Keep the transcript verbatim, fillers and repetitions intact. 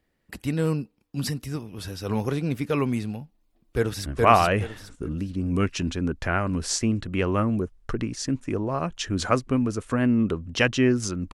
que tiene un, un sentido, o sea, a lo mejor significa lo mismo, pero se, pero I, se, pero se, the leading merchant in the town, was seen to be alone with pretty Cynthia Larch, whose husband was a friend of judges and